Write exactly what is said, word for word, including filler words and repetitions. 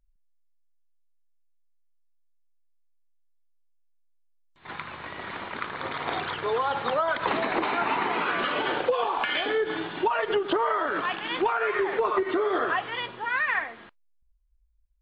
Go on, go on. Fuck, man! Why did you turn? I didn't Why turn. did you fucking turn? I didn't